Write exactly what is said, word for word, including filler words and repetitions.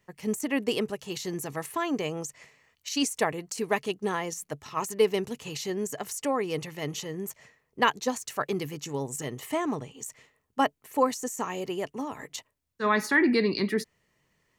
considered the implications of her findings, she started to recognize the positive implications of story interventions, not just for individuals and families, but for society at large. So I started getting interested